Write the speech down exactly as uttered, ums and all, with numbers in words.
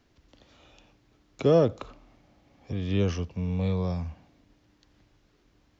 как режут мыло